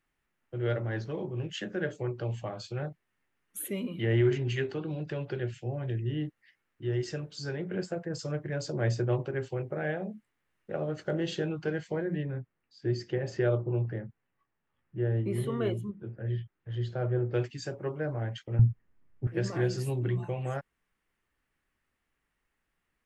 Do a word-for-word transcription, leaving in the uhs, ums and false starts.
quando eu era mais novo, não tinha telefone tão fácil, né? E Sim. aí hoje em dia todo mundo tem um telefone ali, e aí você não precisa nem prestar atenção na criança mais. Você dá um telefone para ela, e ela vai ficar mexendo no telefone ali, né? Você esquece ela por um tempo. E Isso aí mesmo. a gente, a gente tá vendo tanto que isso é problemático, né? Porque as crianças Demais, não brincam demais. mais.